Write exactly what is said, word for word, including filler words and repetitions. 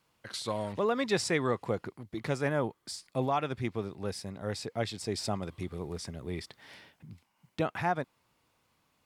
Next song. Well, let me just say real quick, because I know a lot of the people that listen, or I should say some of the people that listen at least, don't haven't